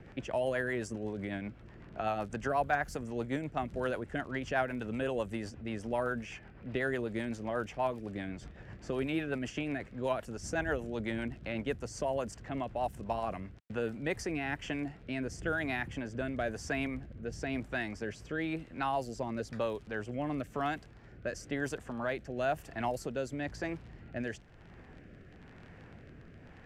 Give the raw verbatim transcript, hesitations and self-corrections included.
reach all areas of the lagoon. Uh, the drawbacks of the lagoon pump were that we couldn't reach out into the middle of these, these large dairy lagoons and large hog lagoons. So we needed a machine that could go out to the center of the lagoon and get the solids to come up off the bottom. The mixing action and the stirring action is done by the same, the same things. There's three nozzles on this boat. There's one on the front that steers it from right to left and also does mixing, and there's